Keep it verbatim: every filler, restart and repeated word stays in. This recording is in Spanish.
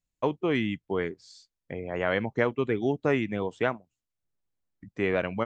auto y pues eh, allá vemos qué auto te gusta y negociamos. Y te daré un buen